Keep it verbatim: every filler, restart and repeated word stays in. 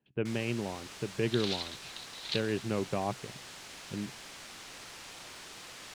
the main launch, the bigger launch, there is no docking. And